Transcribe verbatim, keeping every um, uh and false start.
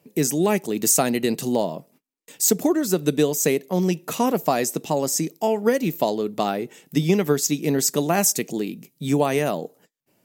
is likely to sign it into law. Supporters of the bill say it only codifies the policy already followed by the University Interscholastic League, U I L.